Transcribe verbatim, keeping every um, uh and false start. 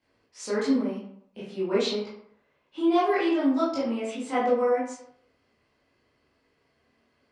"Certainly, if you wish it." He never even looked at me as he said the words.